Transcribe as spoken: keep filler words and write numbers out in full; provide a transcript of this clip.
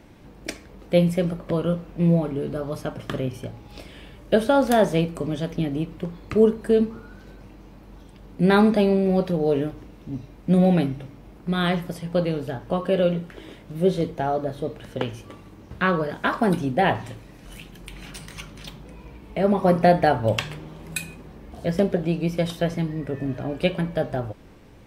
tem sempre que pôr um óleo da vossa preferência. Eu estou a usar azeite, como eu já tinha dito, porque não tenho um outro óleo no momento. Mas vocês podem usar qualquer óleo vegetal da sua preferência. Agora, a quantidade é uma quantidade da avó. Eu sempre digo isso e as pessoas sempre me perguntam o que é quantidade da avó.